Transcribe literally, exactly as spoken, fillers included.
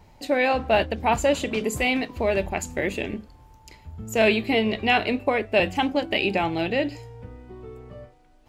tutorial, but the process should be the same for the Quest version. So you can now import the template that you downloaded.